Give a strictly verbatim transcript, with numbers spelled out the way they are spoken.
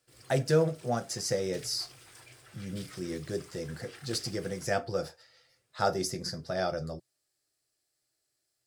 I don't want to say it's uniquely a good thing, just to give an example of how these things can play out in the